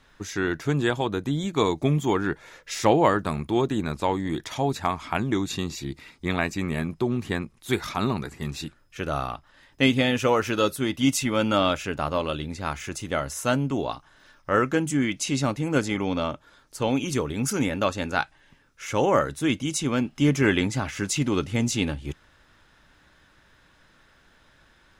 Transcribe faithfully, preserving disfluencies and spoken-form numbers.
是春节后的第一个工作日，首尔等多地呢遭遇超强寒流侵袭，迎来今年冬天最寒冷的天气。是的，那天首尔市的最低气温呢是达到了零下 十七点三度啊。而根据气象厅的记录呢，从一九零四年到现在，首尔最低气温跌至零下十七度的天气呢也